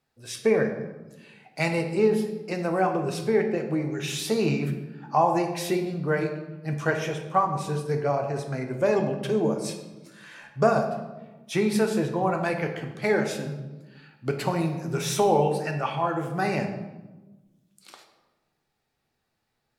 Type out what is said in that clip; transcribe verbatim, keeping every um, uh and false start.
the Spirit. And it is in the realm of the Spirit that we receive all the exceeding great and precious promises that God has made available to us. But Jesus is going to make a comparison between the soils and the heart of man.